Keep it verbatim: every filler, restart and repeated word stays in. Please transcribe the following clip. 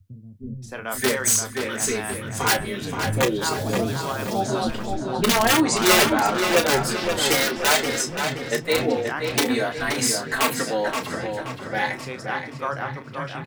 Set it up very quickly, and then five years ago. You know, I always hear about whether it's shared practice that they will give you a nice, comfortable back, back guard after protection.